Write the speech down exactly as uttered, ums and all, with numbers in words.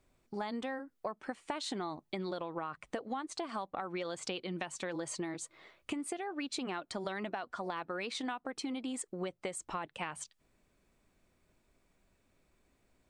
lender, or professional in Little Rock that wants to help our real estate investor listeners, consider reaching out to learn about collaboration opportunities with this podcast.